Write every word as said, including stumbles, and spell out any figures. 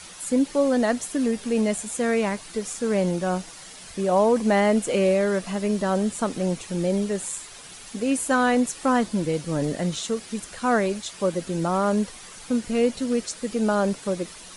simple and absolutely necessary act of surrender, the old man's air of having done something tremendous. These signs frightened Edwin and shook his courage, for the demand, compared to which the demand for the